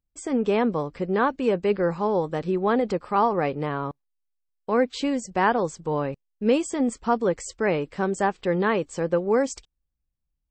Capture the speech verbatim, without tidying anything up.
Jason Gamble could not be a bigger hole that he wanted to crawl right now. Or choose battles, boy. Mason's public spray comes after nights are the worst.